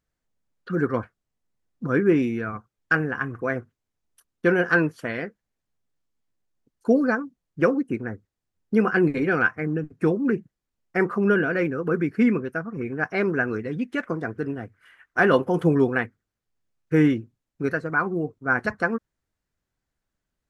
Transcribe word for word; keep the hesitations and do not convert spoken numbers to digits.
Thôi được rồi, bởi vì ờ, anh là anh của em, cho nên anh sẽ cố gắng giấu cái chuyện này. Nhưng mà anh nghĩ rằng là em nên trốn đi, em không nên ở đây nữa, bởi vì khi mà người ta phát hiện ra em là người đã giết chết con chằn tinh này, ái lộn con thuần luồng này, thì người ta sẽ báo vua và chắc chắn